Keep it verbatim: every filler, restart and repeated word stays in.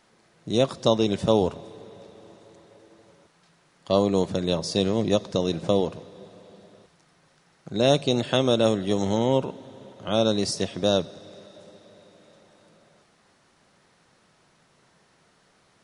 يقتضي الفور. قوله فليغسله يقتضي الفور، لكن حمله الجمهور على الاستحباب،